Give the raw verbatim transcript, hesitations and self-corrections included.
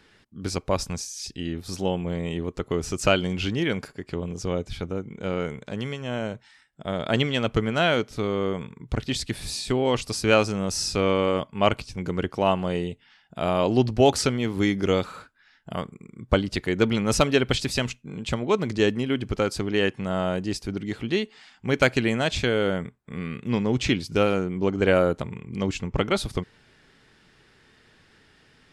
безопасность и взломы, и вот такой социальный инжиниринг, как его называют еще, да, они меня... Они мне напоминают практически все, что связано с маркетингом, рекламой, лутбоксами в играх, политикой. Да, блин, на самом деле почти всем, чем угодно, где одни люди пытаются влиять на действия других людей, мы так или иначе, ну, научились, да, благодаря там научному прогрессу в том.